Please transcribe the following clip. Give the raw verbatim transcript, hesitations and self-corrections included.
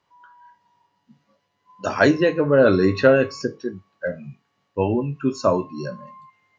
The hijackers were later extracted and flown to South Yemen.